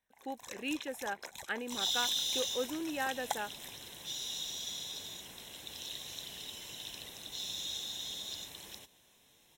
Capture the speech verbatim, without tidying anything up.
खूब रीच आसा आनी म्हाका त्यो अजून याद आसा.